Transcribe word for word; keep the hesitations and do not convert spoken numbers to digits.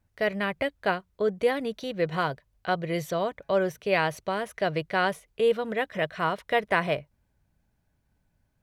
कर्नाटक का उद्यानिकी विभाग अब रिज़ॉर्ट और उसके आसपास का विकास एवं रखरखाव करता है।